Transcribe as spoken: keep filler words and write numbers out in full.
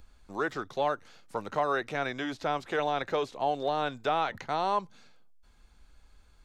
Richard Clark from the Carteret County News Times, Carolina Coast Online dot com.